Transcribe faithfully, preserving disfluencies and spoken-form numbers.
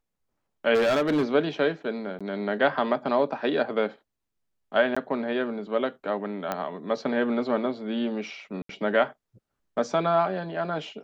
أي انا بالنسبه لي شايف ان ان النجاح عامه هو تحقيق اهداف، ايا يكن هي بالنسبه لك او بن... مثلا هي بالنسبه للناس دي مش مش نجاح. بس انا يعني انا ش...